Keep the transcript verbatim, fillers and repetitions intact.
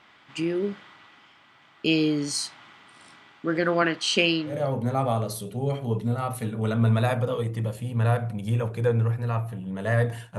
do is we're going to want to chain. وبنلعب على السطوح وبنلعب في ال... ولما الملاعب بدأوا تبقى فيه ملاعب نجيلة وكده نروح نلعب في الملاعب.